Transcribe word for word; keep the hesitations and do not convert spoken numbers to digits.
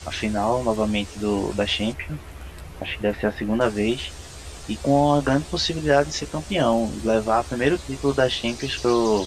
a final novamente do, da Champions. Acho que deve ser a segunda vez. E com a grande possibilidade de ser campeão, levar o primeiro título da Champions pro,